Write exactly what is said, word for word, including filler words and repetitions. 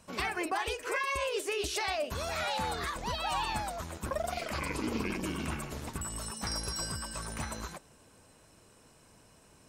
Everybody crazy shake!